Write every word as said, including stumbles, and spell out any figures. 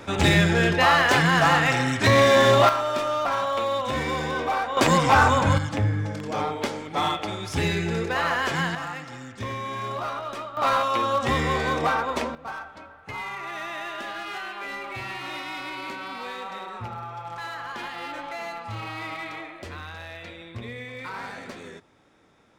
Never die. To say goodbye.